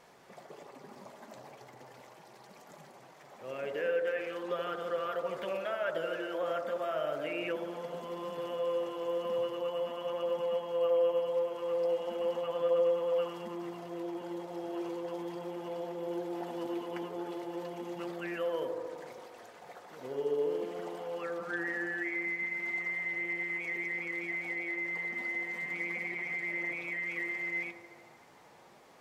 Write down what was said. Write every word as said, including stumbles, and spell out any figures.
Rồi từ đây mà tôi ra được tung na từ lửa tôi mà liêu